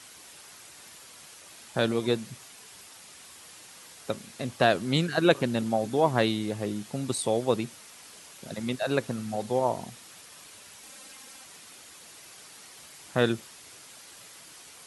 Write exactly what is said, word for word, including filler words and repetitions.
حلو جدًا. طب أنت مين قال لك إن الموضوع هي هيكون بالصعوبة دي؟ يعني مين قال لك إن الموضوع حلو.